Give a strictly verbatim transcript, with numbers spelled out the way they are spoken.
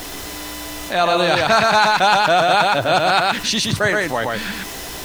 Hallelujah. She's praying for you.